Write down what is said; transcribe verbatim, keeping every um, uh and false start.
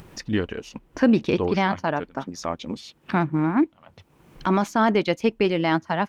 etkiliyor diyorsun. Tabii ki etkileyen tarafta. Bizim sağcımız. Hı hı. Evet. Ama sadece tek belirleyen taraf